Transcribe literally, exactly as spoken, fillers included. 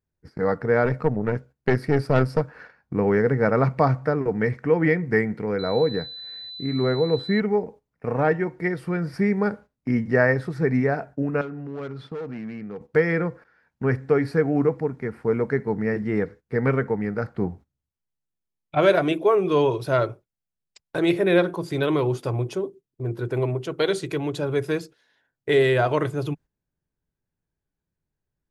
Se va a crear es como una especie de salsa, lo voy a agregar a las pastas, lo mezclo bien dentro de la olla y luego lo sirvo, rayo queso encima y ya eso sería un almuerzo divino, pero no estoy seguro porque fue lo que comí ayer. ¿Qué me recomiendas tú? A ver, a mí cuando, o sea, a mí en general cocinar me gusta mucho, me entretengo mucho, pero sí que muchas veces eh, hago recetas